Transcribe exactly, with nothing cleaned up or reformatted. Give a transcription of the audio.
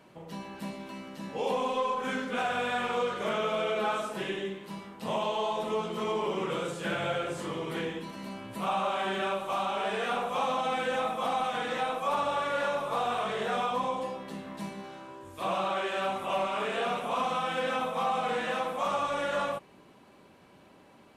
Au plus clair que l'astique, en tout le ciel sourit. Faya, faya, faya, faya, faya, faya, oh. Faya, faya, faya, faya, faya.